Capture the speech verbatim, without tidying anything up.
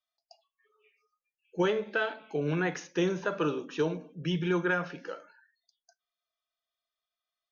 Cuenta con una extensa producción bibliográfica.